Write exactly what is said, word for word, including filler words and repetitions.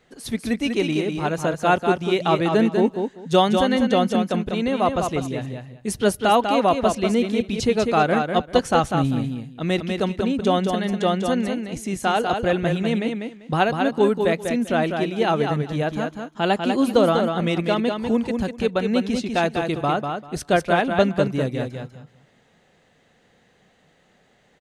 स्वीकृति के लिए भारत सरकार को दिए आवेदन को जॉनसन एंड जॉनसन कंपनी ने वापस ले लिया है। इस प्रस्ताव के वापस लेने के पीछे का कारण अब तक साफ नहीं है। अमेरिकी कंपनी जॉनसन एंड जॉनसन ने इसी साल अप्रैल महीने में भारत में कोविड वैक्सीन ट्रायल के लिए आवेदन किया था। हालांकि उस दौरान अमेरिका में खून के थक्के बनने की शिकायतों के बाद इसका ट्रायल बंद कर दिया गया था।